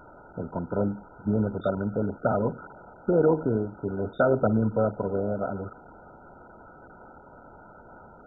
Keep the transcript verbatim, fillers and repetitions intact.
el control viene totalmente del Estado, pero que, que el Estado también pueda proveer a los